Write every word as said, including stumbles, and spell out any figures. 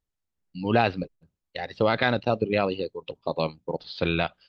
ملازمه. يعني سواء كانت هذه الرياضه هي كره القدم، كره السله،